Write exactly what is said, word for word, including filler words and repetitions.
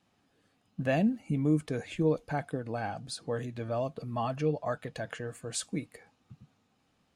Then, he moved to Hewlett-Packard Labs, where he developed a module architecture for Squeak.